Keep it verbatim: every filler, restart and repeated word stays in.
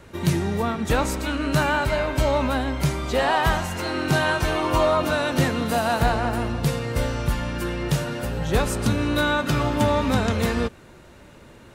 You are just another woman, just another woman in love, just another woman in love.